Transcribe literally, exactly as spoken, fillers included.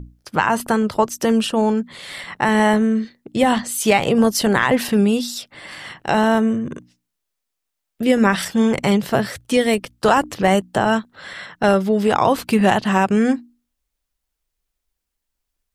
war es dann trotzdem schon ähm, ja sehr emotional für mich. Ähm, wir machen einfach direkt dort weiter, äh, wo wir aufgehört haben.